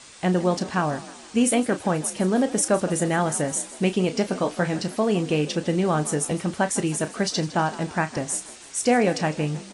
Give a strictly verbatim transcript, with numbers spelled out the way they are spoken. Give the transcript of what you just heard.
and the will to power. These anchor points can limit the scope of his analysis, making it difficult for him to fully engage with the nuances and complexities of Christian thought and practice. Stereotyping.